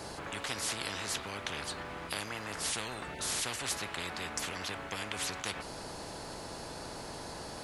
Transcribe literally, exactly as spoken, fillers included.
You can see in his portrait. I mean, it's so sophisticated from the point of the tech.